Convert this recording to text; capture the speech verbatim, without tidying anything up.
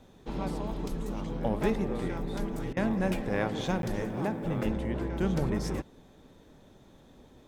En vérité, rien n'altère jamais la plénitude de mon esprit.